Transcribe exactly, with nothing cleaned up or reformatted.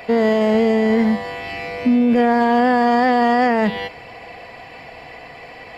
गा